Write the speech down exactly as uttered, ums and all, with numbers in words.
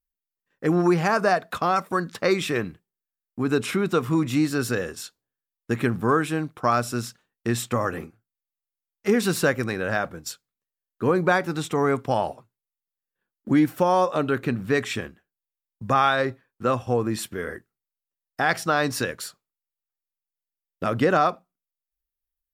And when we have that confrontation with the truth of who Jesus is, the conversion process is starting. Here's the second thing that happens. Going back to the story of Paul, we fall under conviction by the Holy Spirit. Acts nine six. Now get up,